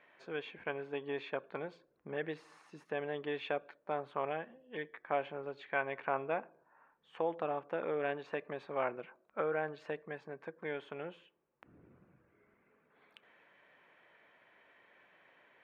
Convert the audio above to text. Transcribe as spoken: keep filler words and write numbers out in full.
ve şifrenizle giriş yaptınız. Mebis sistemine giriş yaptıktan sonra ilk karşınıza çıkan ekranda sol tarafta öğrenci sekmesi vardır. Öğrenci sekmesine tıklıyorsunuz.